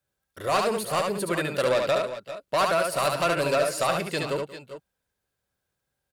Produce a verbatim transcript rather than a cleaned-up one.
రాగం స్థాపించబడిన తర్వాత పాట సాధారణంగా సాహిత్యంతో